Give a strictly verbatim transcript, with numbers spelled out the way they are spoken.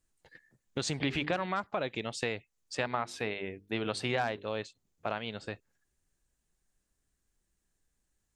Lo simplificaron más para que, no sé, sea más eh, de velocidad y todo eso. Para mí, no sé.